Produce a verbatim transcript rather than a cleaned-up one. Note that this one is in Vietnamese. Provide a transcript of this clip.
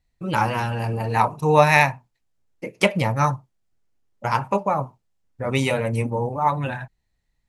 Tóm lại là là là, là ông thua ha. Ch- chấp nhận không? Rồi hạnh phúc không? Rồi bây giờ là nhiệm vụ của ông là